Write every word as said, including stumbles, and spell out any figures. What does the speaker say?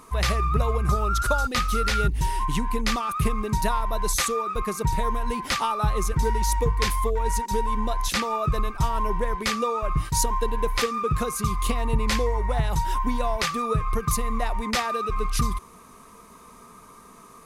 head blowing horns, call me Gideon. You can mock him then die by the sword, because apparently Allah isn't really spoken for, isn't really much more than an honorary lord, something to defend because he can't anymore. Well, we all do it, pretend that we matter, that the truth